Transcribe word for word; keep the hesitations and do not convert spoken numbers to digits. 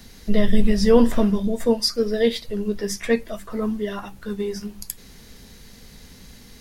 In der Revision vom Berufungsgericht im District of Columbia abgewiesen.